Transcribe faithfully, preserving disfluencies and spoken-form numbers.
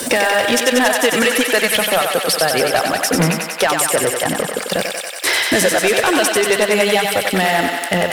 Just i den här studien, men det tittade framförallt på Sverige och Danmark som mm. är ganska lika ändå. Men sen har vi gjort andra studier där vi har jämfört med